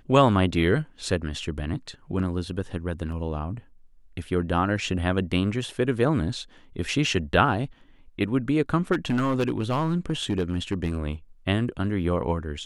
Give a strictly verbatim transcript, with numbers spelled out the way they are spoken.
"Well, my dear," said Mister Bennet, when Elizabeth had read the note aloud, "if your daughter should have a dangerous fit of illness, if she should die, it would be a comfort to know that it was all in pursuit of Mister Bingley, and under your orders.